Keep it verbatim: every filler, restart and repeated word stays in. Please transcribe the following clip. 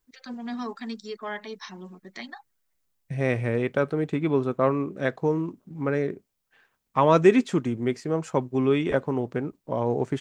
এটা তো মনে হয় ওখানে গিয়ে করাটাই ভালো হবে, তাই না? হ্যাঁ হ্যাঁ, এটা তুমি ঠিকই বলছো, কারণ এখন মানে আমাদেরই ছুটি ম্যাক্সিমাম সবগুলোই এখন ওপেন, অফিস